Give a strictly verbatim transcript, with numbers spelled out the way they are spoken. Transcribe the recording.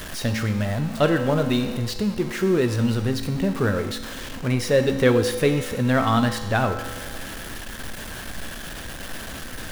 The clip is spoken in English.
century man, uttered one of the instinctive truisms of his contemporaries when he said that there was faith in their honest doubt.